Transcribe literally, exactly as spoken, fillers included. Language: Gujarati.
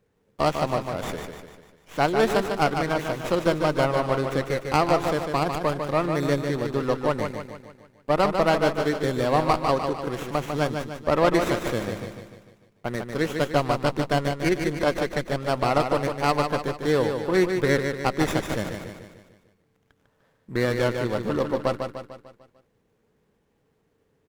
અસમર્થ હશે. સાલ્વેશન આર્મીના સંશોધનમાં જાણવા મળ્યું છે કે આ વર્ષે પાંચ પોઈન્ટ ત્રણ મિલિયનથી વધુ લોકોને પરંપરાગત રીતે લેવામાં આવતું ક્રિસમસ લંચ પરવડી શકશે નહીં અને ત્રીસ ટકા માતા પિતાને એ ચિંતા છે કે તેમના બાળકોને આ વખતે તેઓ કોઈ ભેટ આપી શકશે નહીં. બે હજારથી વધુ લોકો પર